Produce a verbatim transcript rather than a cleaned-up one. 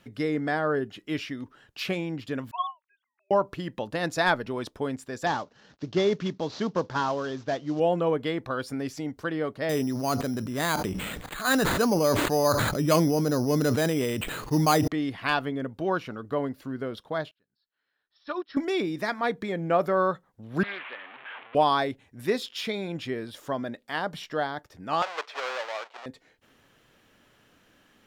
the gay marriage issue changed and evolved. More people. Dan Savage always points this out. The gay people's superpower is that you all know a gay person, they seem pretty okay, and you want them to be happy. It's kind of similar for a young woman or woman of any age who might be having an abortion or going through those questions. So to me, that might be another reason why this changes from an abstract, non-material argument